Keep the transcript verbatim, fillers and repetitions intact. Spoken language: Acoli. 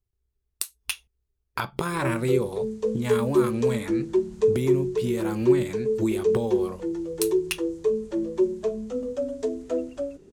apar aryo nyawa angwen bino pyera angwen wi aboro.